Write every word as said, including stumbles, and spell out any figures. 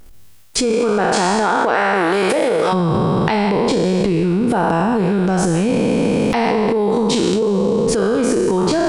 Trên khuôn mặt trắng nõn của A lên vết đường hồng, anh bỗng trở nên tùy hứng và bám người hơn bao giờ hết. Anh ôm cô không chịu buông, giống như sự cố chấp